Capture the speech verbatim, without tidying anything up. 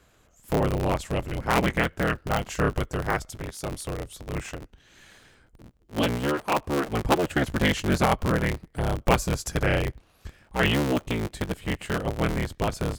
for the lost revenue. How we get there, not sure, but there has to be some sort of solution. When you're oper- when public transportation is operating uh, buses today, are you looking to the future of when these buses